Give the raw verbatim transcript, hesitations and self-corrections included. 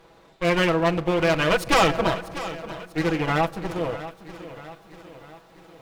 And they're going to run the ball down there. Let's go, come on. We've got to get after the ball.